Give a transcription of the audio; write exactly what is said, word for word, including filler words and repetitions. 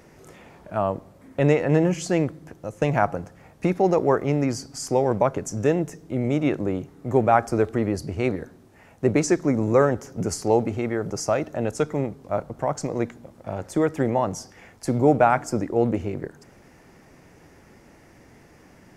Uh, and, they, and an interesting thing happened. People that were in these slower buckets didn't immediately go back to their previous behavior. They basically learned the slow behavior of the site, and it took them uh, approximately uh, two or three months to go back to the old behavior.